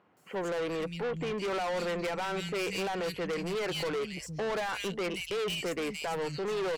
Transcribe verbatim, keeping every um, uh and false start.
Vladimir Putin dio la orden de avance la noche del miércoles, hora del este de Estados Unidos,